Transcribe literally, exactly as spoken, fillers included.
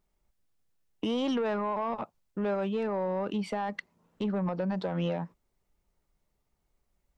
Y luego, luego llegó Isaac y fuimos donde tu amiga.